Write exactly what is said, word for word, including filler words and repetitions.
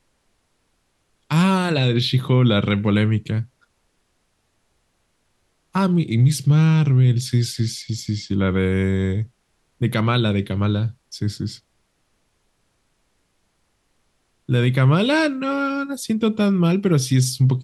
Ah, la de She-Hulk, la re polémica. Ah, mi, y Miss Marvel, sí, sí, sí, sí, sí, la de... De Kamala, de Kamala, sí, sí, sí. La de Kamala no la siento tan mal, pero sí es un poquito